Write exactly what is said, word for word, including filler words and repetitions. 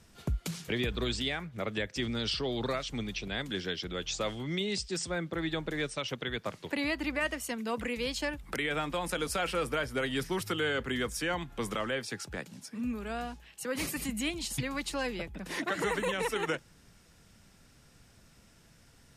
Привет, друзья! Радиоактивное шоу «Раш». Мы начинаем. Ближайшие два часа вместе с вами проведем. Привет, Саша. Привет, Артур. Привет, ребята. Всем добрый вечер. Привет, Антон. Салют, Саша. Здрасте, дорогие слушатели. Привет всем. Поздравляю всех с пятницей. Ура! Сегодня, кстати, день счастливого человека. Как-то ты не особенно...